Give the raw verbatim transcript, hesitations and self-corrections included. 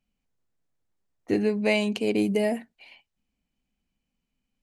Tudo bem, querida?